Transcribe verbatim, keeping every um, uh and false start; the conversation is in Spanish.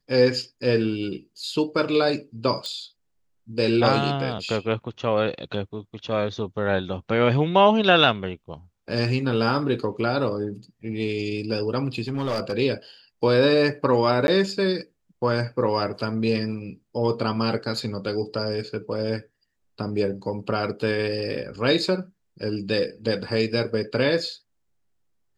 Es el Superlight dos de Ah, creo Logitech. que he escuchado, el- creo que he escuchado el Super el dos, pero es un mouse inalámbrico. Es inalámbrico, claro, y, y le dura muchísimo la batería. Puedes probar ese, puedes probar también otra marca si no te gusta ese, puedes también comprarte Razer, el de Dead Hater V tres.